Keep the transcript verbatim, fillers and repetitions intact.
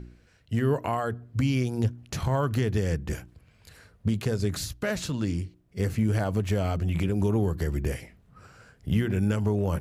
You are being targeted, because especially if you have a job and you get them to go to work every day, you're the number one.